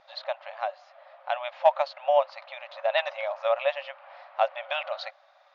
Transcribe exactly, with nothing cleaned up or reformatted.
this country has. And we've focused more on security than anything else. Our relationship has been built on security.